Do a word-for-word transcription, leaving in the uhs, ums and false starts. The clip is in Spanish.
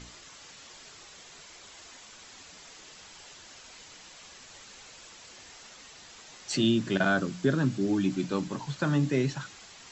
Sí, claro, pierden público y todo, por justamente esas